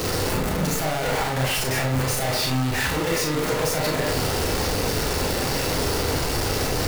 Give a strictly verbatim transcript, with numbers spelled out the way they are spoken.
Saranno queste postaci, queste postaci